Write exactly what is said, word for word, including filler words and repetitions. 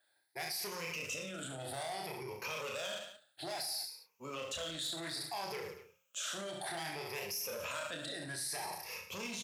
That story continues to evolve, and we will cover that. Plus, we will tell you stories of other true crime events that have happened in the South. Please